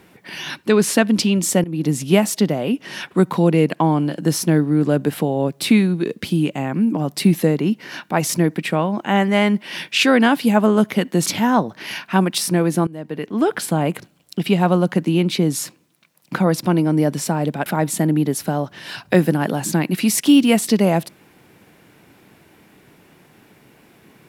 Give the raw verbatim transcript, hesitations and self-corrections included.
There was seventeen centimetres yesterday recorded on the Snow Ruler before two p.m, well, two thirty by Snow Patrol. And then, sure enough, you have a look at this tell how much snow is on there. But it looks like, if you have a look at the inches corresponding on the other side, about five centimetres fell overnight last night. And if you skied yesterday after